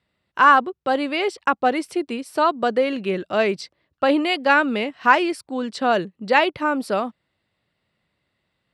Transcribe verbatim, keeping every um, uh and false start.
आब परिवेश आ परिस्थिति सब बदलि गेल अछि, पहिने गाममे हाइ इस्कूल छल जाहिठामसँ